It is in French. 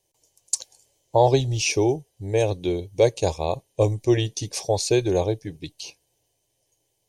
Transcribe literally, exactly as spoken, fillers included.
Henri Michaud, maire de Baccarat, homme politique français de la République.